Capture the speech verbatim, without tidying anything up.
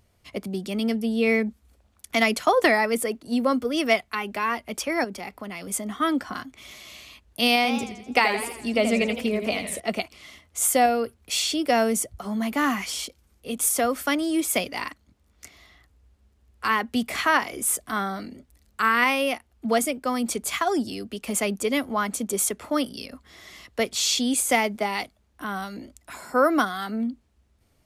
at the beginning of the year. And I told her, I was like, you won't believe it, I got a tarot deck when I was in Hong Kong. And, and guys, guys, you guys are going to pee your pants. Okay. So she goes, oh my gosh, it's so funny you say that. Uh, because um, I wasn't going to tell you because I didn't want to disappoint you. But she said that um, her mom